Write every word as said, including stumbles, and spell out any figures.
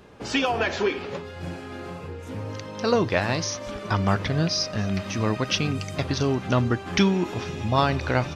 See y'all next week. Hello guys, I'm Martinus and you are watching episode number two of Minecraft